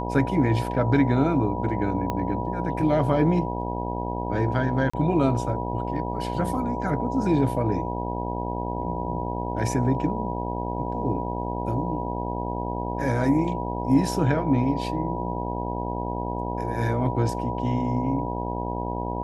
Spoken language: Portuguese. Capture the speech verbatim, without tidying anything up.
Só que em vez de ficar brigando, brigando e brigando, brigando, aquilo lá vai me, vai, vai, vai acumulando, sabe? Porque, poxa, já falei, cara, quantas vezes já falei? Aí você vê que não, pô, então, é, aí isso realmente é uma coisa que, que